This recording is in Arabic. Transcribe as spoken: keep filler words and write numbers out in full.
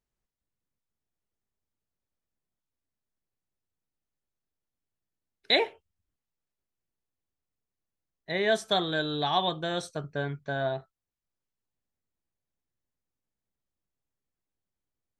ايه؟ ايه يا اسطى العبط ده يا اسطى؟ انت انت